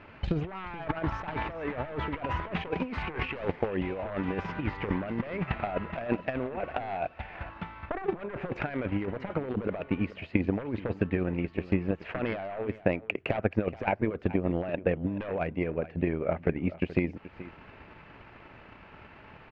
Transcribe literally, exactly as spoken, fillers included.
This is Live. I'm Cy Kelly, your host. We got a special Easter show for you on this Easter Monday. Uh, and, and what, uh, what a wonderful time of year. We'll talk a little bit about the Easter season. What are we supposed to do in the Easter season? It's funny, I always think Catholics know exactly what to do in Lent. They have no idea what to do uh, for the Easter season.